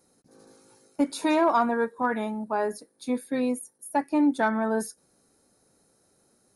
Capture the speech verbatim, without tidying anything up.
The trio on the recording was Giuffre's second drummerless group.